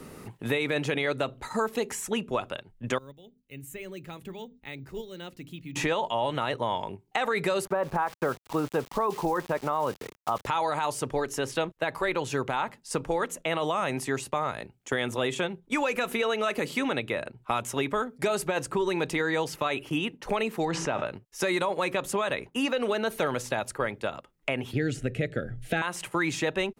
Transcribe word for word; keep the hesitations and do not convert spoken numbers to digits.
They've engineered the perfect sleep weapon. Durable, insanely comfortable, and cool enough to keep you chill all night long. Every Ghost bed packs their exclusive ProCore technology, a powerhouse support system that cradles your back, supports, and aligns your spine. Translation, you wake up feeling like a human again. Hot sleeper? Ghost bed's cooling materials fight heat twenty-four seven, so you don't wake up sweaty, even when the thermostat's cranked up. And here's the kicker. Fast, free shipping